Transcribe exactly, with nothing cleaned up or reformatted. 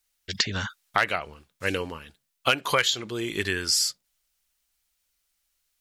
Argentina. I got one. I know mine. Unquestionably, it is